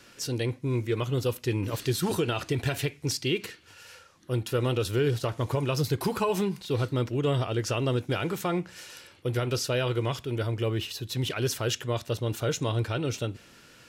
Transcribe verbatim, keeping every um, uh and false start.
und denken, wir machen uns auf den auf die Suche nach dem perfekten Steak. Und wenn man das will, sagt man, komm, lass uns eine Kuh kaufen. So hat mein Bruder Alexander mit mir angefangen. Und wir haben das zwei Jahre gemacht und wir haben, glaube ich, so ziemlich alles falsch gemacht, was man falsch machen kann. Und stand